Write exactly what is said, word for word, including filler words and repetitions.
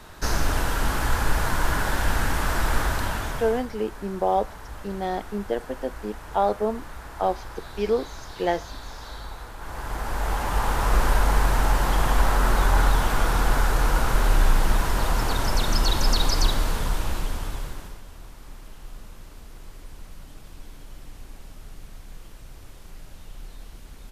He is currently involved in an interpretive album of the Beatles classics.